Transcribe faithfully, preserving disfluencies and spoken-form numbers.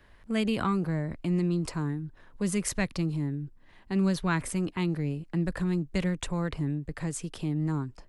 Lady Ongar, in the meantime, was expecting him, and was waxing angry and becoming bitter toward him because he came not.